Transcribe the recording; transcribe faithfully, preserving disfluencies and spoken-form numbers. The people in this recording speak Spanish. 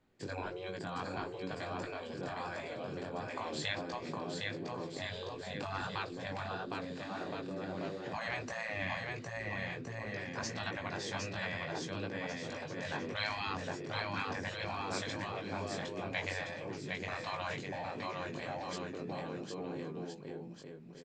Yo tengo un amigo que trabaja, que trabaja en el trabaja en conciertos, conciertos, en toda la parte, bueno, la parte, la parte, obviamente, obviamente, obviamente, haciendo la preparación de la preparación de, de las pruebas, de las pruebas, antes del concierto, siempre que, siempre que, todo lo que, todo lo que,